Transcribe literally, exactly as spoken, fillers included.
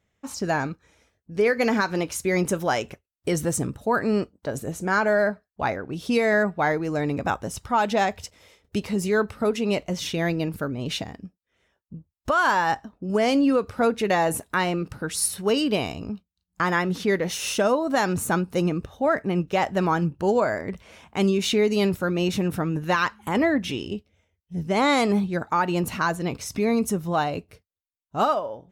to them, they're going to have an experience of like, is this important? Does this matter? Why are we here? Why are we learning about this project? Because you're approaching it as sharing information. But when you approach it as I'm persuading and I'm here to show them something important and get them on board, and you share the information from that energy, then your audience has an experience of like, oh,